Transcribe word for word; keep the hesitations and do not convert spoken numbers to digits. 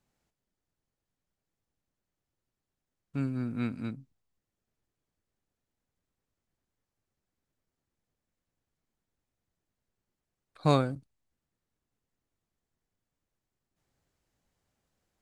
うんうんうんうん。はい。